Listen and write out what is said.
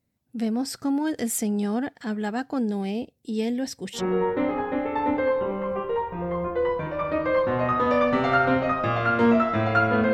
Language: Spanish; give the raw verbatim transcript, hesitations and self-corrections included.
Vemos cómo el Señor hablaba con Noé y él lo escuchó.